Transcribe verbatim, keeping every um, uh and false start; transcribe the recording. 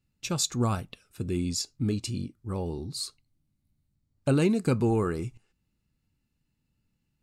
just right for these meaty roles. Elena Gabori